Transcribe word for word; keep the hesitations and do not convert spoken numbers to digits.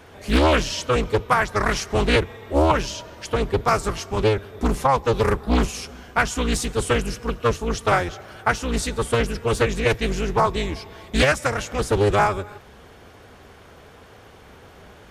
que hoje estou incapaz de responder, hoje estou incapaz de responder por falta de recursos às solicitações dos produtores florestais, às solicitações dos conselhos diretivos dos baldios. E essa responsabilidade